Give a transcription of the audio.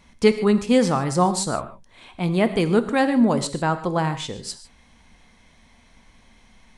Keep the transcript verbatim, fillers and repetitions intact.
Dick winked his eyes also, and yet they looked rather moist about the lashes.